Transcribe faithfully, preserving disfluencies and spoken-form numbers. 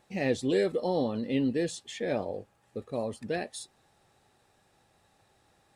has lived on in this shell because that's